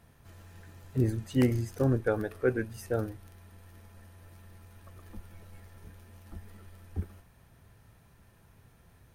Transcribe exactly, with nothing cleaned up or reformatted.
Les outils existants ne permettent pas de discerner.